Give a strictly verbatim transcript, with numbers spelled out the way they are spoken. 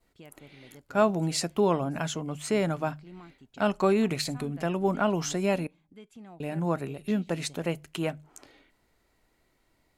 Kaupungissa tuolloin asunut Zenova alkoi yhdeksänkymmentäluvun alussa järjestää nuorille ympäristöretkiä,